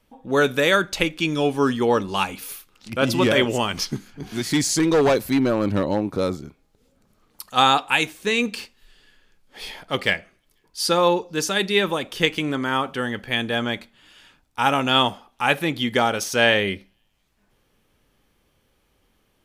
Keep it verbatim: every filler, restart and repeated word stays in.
where they are taking over your life. That's what yes. they want. She's single white female and her own cousin. Uh, I think, okay, so this idea of like kicking them out during a pandemic, I don't know. I think you got to say,